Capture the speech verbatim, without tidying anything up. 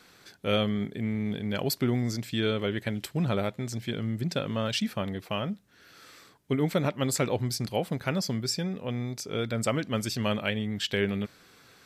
Ähm, in, in der Ausbildung sind wir, weil wir keine Turnhalle hatten, sind wir im Winter immer Skifahren gefahren. Und irgendwann hat man das halt auch ein bisschen drauf und kann das so ein bisschen. Und äh, dann sammelt man sich immer an einigen Stellen. Und